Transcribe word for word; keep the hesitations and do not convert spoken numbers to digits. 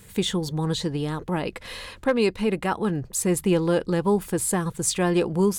officials monitor the outbreak. Premier Peter Gutwein says the alert level for South Australia will